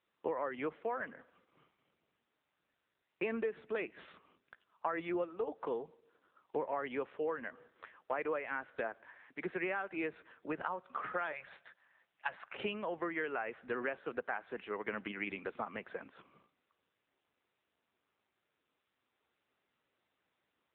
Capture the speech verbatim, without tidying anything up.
or are you a foreigner? In this place, are you a local or are you a foreigner? Why do I ask that? Because the reality is, without Christ as king over your life, the rest of the passage that we're going to be reading does not make sense.